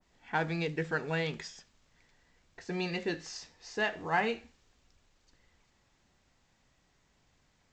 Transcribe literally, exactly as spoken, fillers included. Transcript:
having it different lengths. Because, I mean, if it's set right,